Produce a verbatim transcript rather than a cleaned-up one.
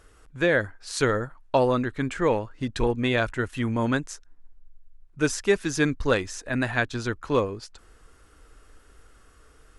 "There, sir, all under control," he told me after a few moments. "The skiff is in place and the hatches are closed."